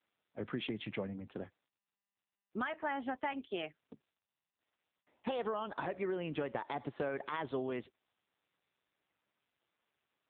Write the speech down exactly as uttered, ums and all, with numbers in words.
I appreciate you joining me today. My pleasure. Thank you. Hey, everyone. I hope you really enjoyed that episode. As always,